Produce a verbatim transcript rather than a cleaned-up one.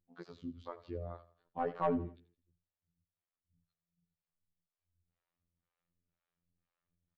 Kısa sürdü sanki ya. Ay kalbim.